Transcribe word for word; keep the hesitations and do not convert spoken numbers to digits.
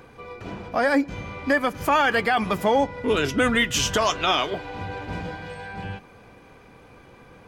I ain't never fired a gun before. Well, there's no need to start now.